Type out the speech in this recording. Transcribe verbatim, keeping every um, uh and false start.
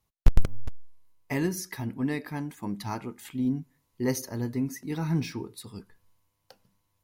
Alice kann unerkannt vom Tatort fliehen, lässt allerdings ihre Handschuhe zurück.